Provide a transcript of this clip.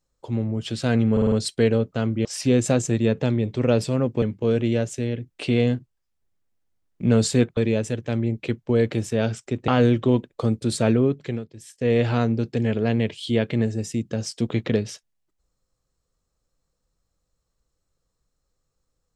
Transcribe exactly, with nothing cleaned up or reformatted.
como muchos ánimos, pero también si esa sería también tu razón o pueden, podría ser que, no sé, podría ser también que puede que seas que te algo con tu salud que no te esté dejando tener la energía que necesitas. ¿Tú qué crees?